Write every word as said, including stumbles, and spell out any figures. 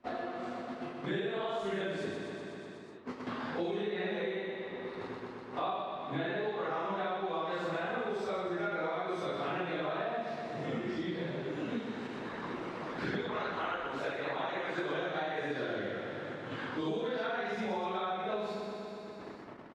मेरे पास स्टूडेंट्स हैं, वो मुझे कहेंगे अब मैंने वो पढ़ाऊँ में आपको वापस सुनाया ना, उसका उल्टा करवा के उसका खाना निकलवाया, ठीक है खाना पूछ सकते हमारे कैसे कैसे चला गया। तो वो बेचारा इसी माहौल का आदमी था,